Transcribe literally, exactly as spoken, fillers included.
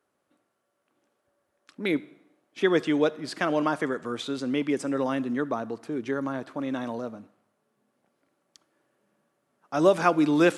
Let me share with you what is kind of one of my favorite verses, and maybe it's underlined in your Bible too, Jeremiah twenty-nine eleven. I love how we lift